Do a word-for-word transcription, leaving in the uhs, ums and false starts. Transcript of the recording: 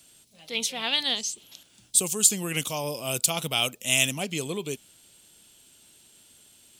Thanks for having us. So first thing we're going to call uh, talk about, and it might be a little bit